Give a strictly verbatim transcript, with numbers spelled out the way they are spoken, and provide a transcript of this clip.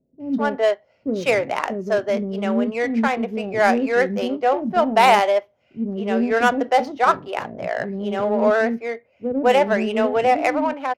Just wanted to share that so that, you know, when you're trying to figure out your thing, don't feel bad if, you know, you're not the best jockey out there, you know, or if you're whatever, you know, whatever. Everyone has